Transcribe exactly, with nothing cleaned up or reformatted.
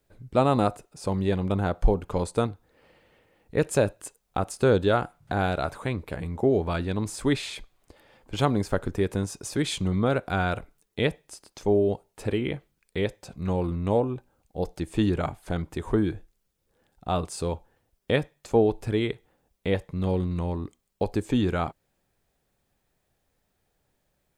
Bland annat som genom den här podcasten. Ett sätt att stödja är att skänka en gåva genom Swish. Församlingsfakultetens Swish-nummer är ett två tre ett noll noll åtta fyra fem sju. Alltså ett två tre ett noll noll åtta fyra.